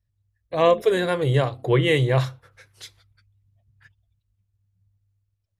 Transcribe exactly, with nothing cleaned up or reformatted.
然后不能像他们一样国宴一样。